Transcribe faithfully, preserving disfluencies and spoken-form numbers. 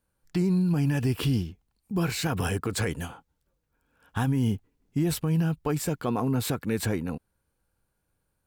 तीन महिनादेखि वर्षा भएको छैन। हामी यस महिना पैसा कमाउन सक्ने छैनौँ।